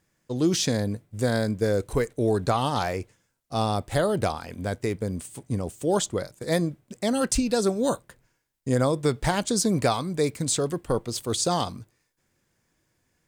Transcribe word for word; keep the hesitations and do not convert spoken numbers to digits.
solution than the quit or die uh, paradigm that they've been, you know, forced with. And N R T doesn't work. You know, the patches and gum, they can serve a purpose for some.